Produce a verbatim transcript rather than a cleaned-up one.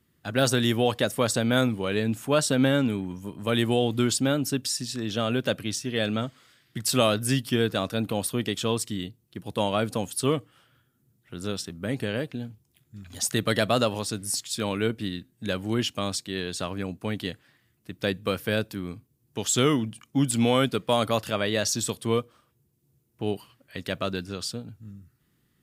À place de les voir quatre fois semaine, va aller une fois semaine ou va les voir deux semaines, tu sais, puis si ces gens-là t'apprécient réellement, puis que tu leur dis que tu es en train de construire quelque chose qui, qui est pour ton rêve, ton futur, je veux dire, c'est bien correct, là. Mm. Si t'es pas capable d'avoir cette discussion-là, puis de l'avouer, je pense que ça revient au point que t'es peut-être pas fait ou pour ça, ou, ou du moins, t'as pas encore travaillé assez sur toi pour être capable de dire ça. Mm.